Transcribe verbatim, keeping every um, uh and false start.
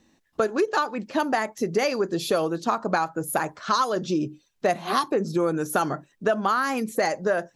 But we thought we'd come back today with the show to talk about the psychology that happens during the summer, the mindset, the